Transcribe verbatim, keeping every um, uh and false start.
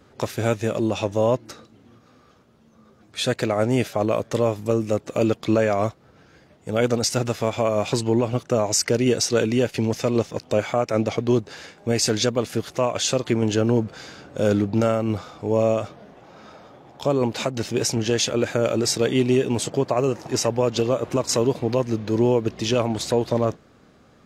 في هذه اللحظات بشكل عنيف على أطراف بلدة القليعة. يعني أيضا استهدف حزب الله نقطة عسكرية إسرائيلية في مثلث الطيحات عند حدود ميس الجبل في القطاع الشرقي من جنوب لبنان. وقال المتحدث باسم الجيش الإسرائيلي أن سقوط عدد إصابات جراء إطلاق صاروخ مضاد للدروع باتجاه مستوطنة